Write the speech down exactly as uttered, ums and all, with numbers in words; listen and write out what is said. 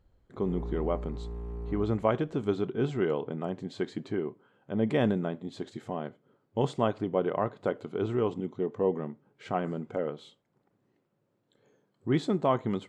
nuclear weapons. He was invited to visit Israel in nineteen sixty-two and again in nineteen sixty-five, most likely by the architect of Israel's nuclear program, Shimon Peres. Recent documents